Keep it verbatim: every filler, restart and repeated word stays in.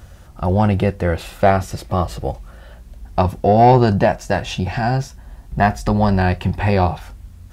I want to get there as fast as possible. Of all the debts that she has, that's the one that I can pay off